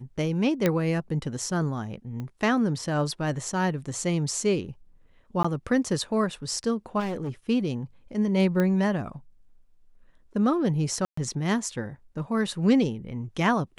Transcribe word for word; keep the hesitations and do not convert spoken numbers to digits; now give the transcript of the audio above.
They made their way up into the sunlight and found themselves by the side of the same sea, while the prince's horse was still quietly feeding in the neighboring meadow. The moment he saw his master, the horse whinnied and galloped